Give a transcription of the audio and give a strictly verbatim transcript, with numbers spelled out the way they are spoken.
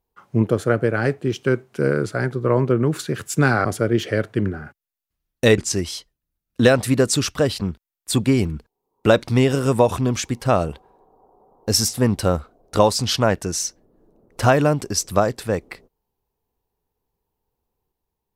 Und dass er auch bereit ist, dort das ein oder andere auf sich zu nehmen. Also er ist hart im Nehmen. Ält sich, lernt wieder zu sprechen, zu gehen, bleibt mehrere Wochen im Spital. Es ist Winter, draußen schneit es. Thailand ist weit weg.